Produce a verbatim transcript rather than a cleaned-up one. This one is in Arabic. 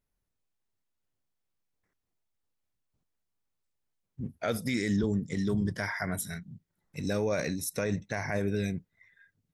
قصدي اللون اللون بتاعها مثلا، اللي هو الستايل بتاعها مثلا.